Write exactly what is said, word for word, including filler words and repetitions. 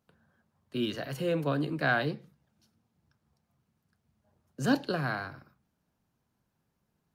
thì sẽ thêm có những cái rất là